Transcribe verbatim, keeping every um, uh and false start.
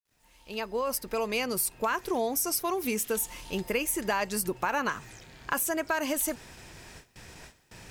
Em agosto, pelo menos quatro onças foram vistas em três cidades do Paraná. A Sanepar recebeu